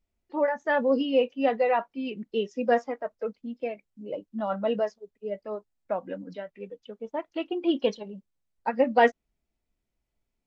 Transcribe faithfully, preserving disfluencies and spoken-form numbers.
थोड़ा सा वही है कि अगर आपकी एसी बस है तब तो ठीक है, लाइक नॉर्मल बस होती है तो प्रॉब्लम हो जाती है बच्चों के साथ, लेकिन ठीक है चलिए। अगर बस